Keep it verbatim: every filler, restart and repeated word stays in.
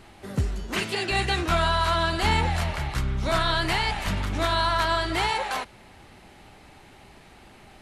We can get them running, running, running.